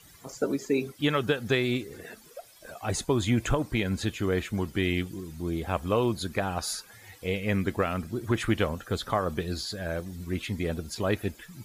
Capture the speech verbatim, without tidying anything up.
else that we see. You know, the, the I suppose utopian situation would be we have loads of gas in the ground, which we don't, because Corrib is uh, reaching the end of its life. It